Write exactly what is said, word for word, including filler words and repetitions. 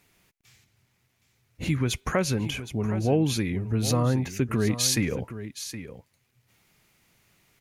He was present he was when present Wolsey when resigned, Wolsey the, Great resigned the Great Seal.